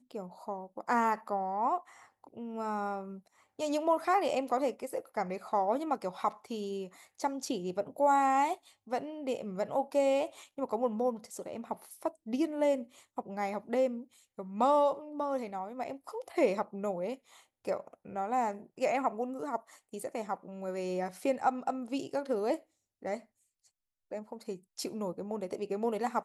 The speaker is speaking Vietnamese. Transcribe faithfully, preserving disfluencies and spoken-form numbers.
Kiểu khó quá à, có, cũng, ờ, như những môn khác thì em có thể cái sẽ cảm thấy khó, nhưng mà, kiểu, học thì chăm chỉ thì vẫn qua ấy, vẫn điểm vẫn ô kê ấy. Nhưng mà có một môn thực sự là em học phát điên lên, học ngày học đêm, kiểu, mơ cũng mơ thấy nó nhưng mà em không thể học nổi ấy. Kiểu, nó là kiểu, em học ngôn ngữ học thì sẽ phải học, ờ, về, à, phiên âm, âm vị các thứ ấy. Đấy, em không thể chịu nổi cái môn đấy, tại vì cái môn đấy là học